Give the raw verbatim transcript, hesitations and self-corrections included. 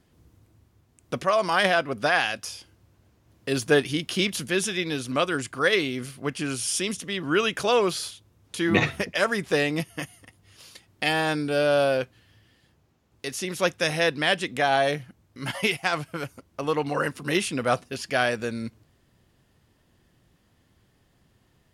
The problem I had with that is that he keeps visiting his mother's grave, which is seems to be really close to everything. And uh, it seems like the head magic guy might have a little more information about this guy than...